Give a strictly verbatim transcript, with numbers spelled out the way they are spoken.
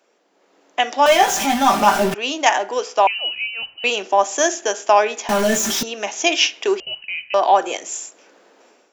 Employers cannot but agree that a good story reinforces the storyteller's key message to his audience.